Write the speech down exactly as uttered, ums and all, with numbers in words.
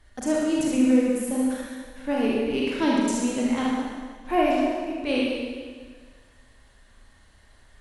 I don't mean to be rude, so pray be kinder to me than ever. Pray let me be.